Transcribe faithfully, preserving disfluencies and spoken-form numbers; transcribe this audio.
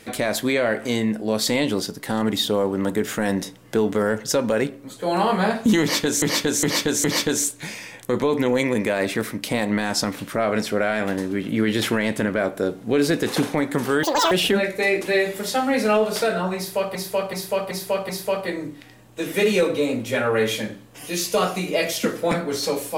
Cass, we are in Los Angeles at the Comedy Store with my good friend Bill Burr. What's up, buddy? What's going on, man? You were just, we're just, we're just, we're just, we're both New England guys. You're from Canton, Mass. I'm from Providence, Rhode Island. And we, you were just ranting about the, what is it, the two-point conversion issue? Like they, they, for some reason, all of a sudden, all these fucking, fucking, fucking, fucking, fucking, the video game generation just thought the extra point was so fucking